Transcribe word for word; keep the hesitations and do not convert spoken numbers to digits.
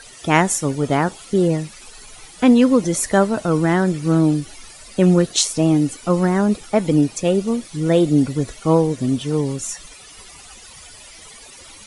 Castle Without Fear, and you will discover a round room in which stands a round ebony table laden with gold and jewels.